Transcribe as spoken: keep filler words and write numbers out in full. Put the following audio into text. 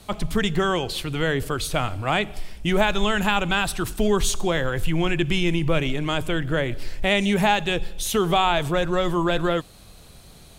talk to pretty girls for the very first time, right? You had to learn how to master Foursquare if you wanted to be anybody in my third grade. And you had to survive Red Rover, Red Rover.